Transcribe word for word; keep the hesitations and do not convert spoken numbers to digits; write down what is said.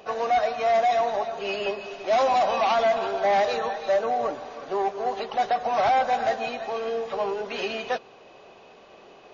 أيان يوم الدين يوم هم على النار يفتنون ذوقوا فتنتكم هذا الذي كنتم به تستهزئون